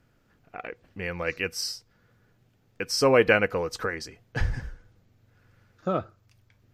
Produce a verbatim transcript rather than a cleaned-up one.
I mean, like, it's it's so identical, it's crazy. Huh.